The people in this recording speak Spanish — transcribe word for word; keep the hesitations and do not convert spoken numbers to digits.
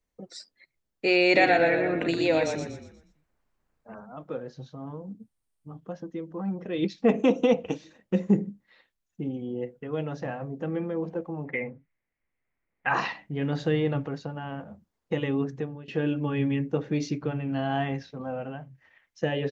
Ups. Era nadar en un río así. Ah, pero esos son unos pasatiempos increíbles. Sí, este, bueno, o sea, a mí también me gusta como que, ah, yo no soy una persona que le guste mucho el movimiento físico ni nada de eso, la verdad. O sea, yo